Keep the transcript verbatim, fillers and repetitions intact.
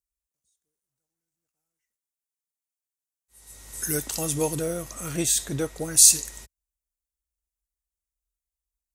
Le transbordeur risque de coincer.